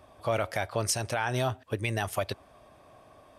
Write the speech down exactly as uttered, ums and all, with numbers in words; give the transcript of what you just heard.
arra kell koncentrálnia, hogy mindenfajta